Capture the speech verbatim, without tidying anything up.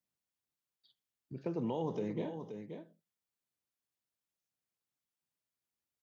मेरे ख्याल से नौ होते हैं क्या? नौ होते हैं क्या?